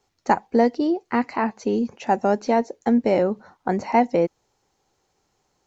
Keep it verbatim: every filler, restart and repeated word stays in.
Datblygu ac ati traddodiad yn byw ond hefyd